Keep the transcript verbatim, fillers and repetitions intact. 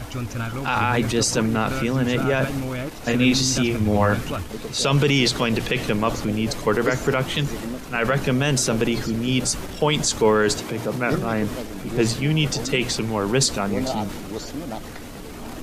I just am not feeling it yet. I need to see more. Somebody is going to pick him up who needs quarterback production, and I recommend somebody who needs point scorers to pick up Matt Ryan, because you need to take some more risk on your team.